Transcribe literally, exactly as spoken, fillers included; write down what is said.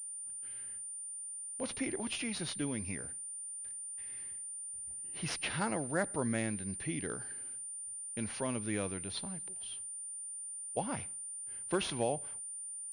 What's Peter, what's Jesus doing here? He's kind of reprimanding Peter in front of the other disciples. Why? First of all,